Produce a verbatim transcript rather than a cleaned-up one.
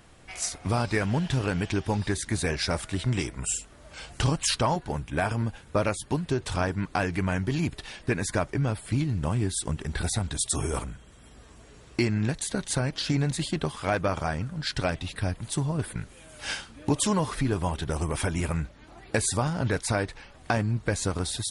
war der muntere Mittelpunkt des gesellschaftlichen Lebens. Trotz Staub und Lärm war das bunte Treiben allgemein beliebt, denn es gab immer viel Neues und Interessantes zu hören. In letzter Zeit schienen sich jedoch Reibereien und Streitigkeiten zu häufen. Wozu noch viele Worte darüber verlieren? Es war an der Zeit, ein besseres System